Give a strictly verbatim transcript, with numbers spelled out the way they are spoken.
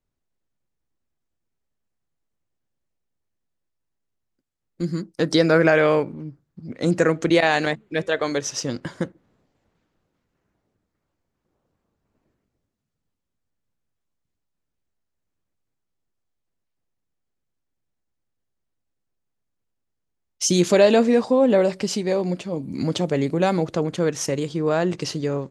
Ujú, entiendo, claro. Interrumpiría nue- nuestra conversación. Si fuera de los videojuegos, la verdad es que sí veo mucho, mucha película, me gusta mucho ver series igual, qué sé yo.